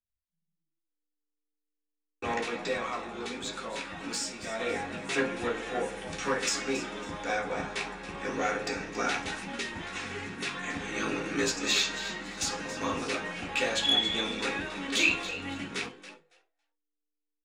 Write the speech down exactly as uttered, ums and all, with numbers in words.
Over Dale Hollywood Music Hall. We'll see y'all there. February fourth. Prince, me, Bow Wow, and Rotterdam Live. And young and miss this shit. So my mama like Cash Money Young Money.